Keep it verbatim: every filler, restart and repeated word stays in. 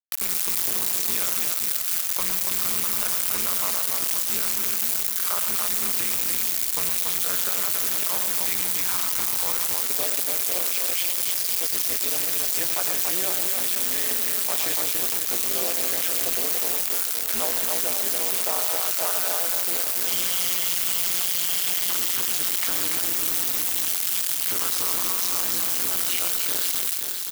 Ja, ja. Und, und, und wunderbar, ja, gerade mit diesen Dingen und, und äh, dann natürlich auch mit Dingen wie Hafenfreude. Sobald du beim Deutsch sprichst, das ist mit dem Fantasier eigentlich um die faschistische Produkte oder die menschliche Bedeutung. Genau, genau, das ist so stark, stark, stark. Für was soll man noch sein, wenn man nicht alt ist?